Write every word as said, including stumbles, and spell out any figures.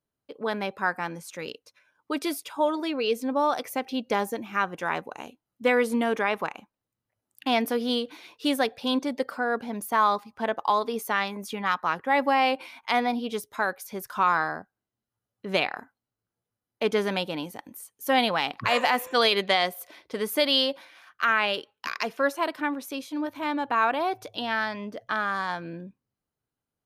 when they park on the street, which is totally reasonable, except he doesn't have a driveway. There is no driveway. And so he he's like painted the curb himself. He put up all these signs, do not block driveway, and then he just parks his car there. It doesn't make any sense. So anyway, I've escalated this to the city. I I first had a conversation with him about it, and um